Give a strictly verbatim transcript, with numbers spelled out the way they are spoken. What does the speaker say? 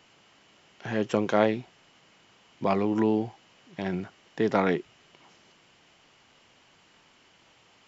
Har Cheong Gai, Bahulu and Teh Tarik